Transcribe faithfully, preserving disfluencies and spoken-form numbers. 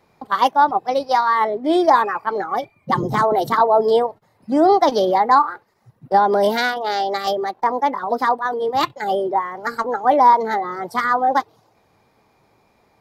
Phải có một cái lý do lý do nào không nổi, dòng sâu này sâu bao nhiêu, dướng cái gì ở đó. Rồi mười hai ngày này mà trong cái độ sâu bao nhiêu mét này là nó không nổi lên hay là sao mới phải